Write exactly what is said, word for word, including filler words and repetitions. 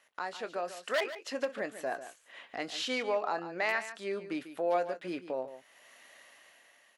I shall go straight to the princess, and she will unmask you before the people."